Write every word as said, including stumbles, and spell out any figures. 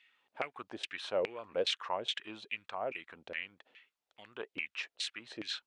How could this be so unless Christ is entirely contained under each species?